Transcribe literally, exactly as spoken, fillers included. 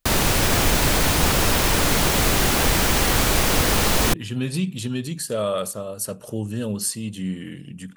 Je me dis, je me dis que ça, ça, ça provient aussi du, du